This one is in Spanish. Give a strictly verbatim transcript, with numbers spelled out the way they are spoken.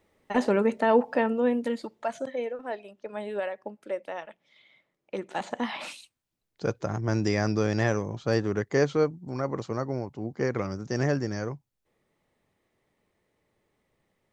solo que estaba buscando entre sus pasajeros a alguien que me ayudara a completar el pasaje. O sea, estás mendigando dinero. O sea, ¿y tú crees que eso es una persona como tú que realmente tienes el dinero?